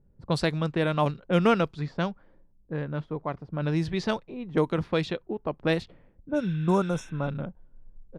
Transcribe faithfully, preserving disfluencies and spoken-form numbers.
se consegue manter a, non- a nona posição uh, na sua quarta semana de exibição, e Joker fecha o top dez na nona semana